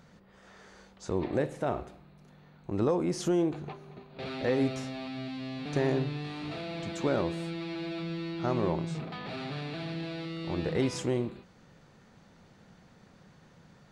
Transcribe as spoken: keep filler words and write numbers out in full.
So let's start. On the low E string, eight, ten to twelve hammer-ons. On the A string,